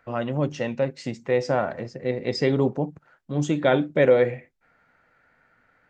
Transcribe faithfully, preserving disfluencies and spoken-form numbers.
los años ochenta existe esa, ese, ese grupo musical, pero es